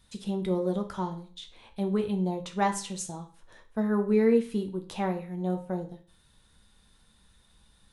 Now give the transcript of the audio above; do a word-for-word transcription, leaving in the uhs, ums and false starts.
She came to a little cottage and went in there to rest herself, for her weary feet would carry her no further.